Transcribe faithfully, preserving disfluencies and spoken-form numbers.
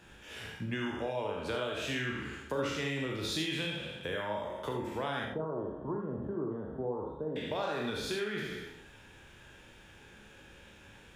New Orleans, L S U, first game of the season. They are Coach Ryan Kelly, three and two against Florida State. But in the series,